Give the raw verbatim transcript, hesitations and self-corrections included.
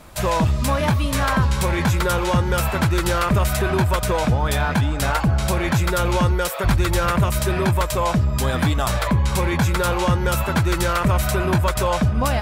To moja wina. Original One, miasta Gdynia. Ta stylowa to moja wina. Original One, miasta Gdynia. Ta stylowa to moja wina. Original One, miasta Gdynia. Ta stylowa to moja